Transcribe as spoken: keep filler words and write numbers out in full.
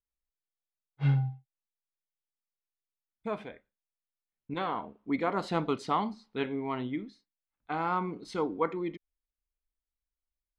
Perfect. Now we got our sampled sounds that we want to use. Um, so what do we do?